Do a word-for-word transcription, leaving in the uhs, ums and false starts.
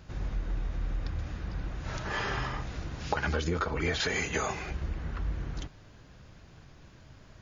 Quan em vas dir el que volies fer, jo...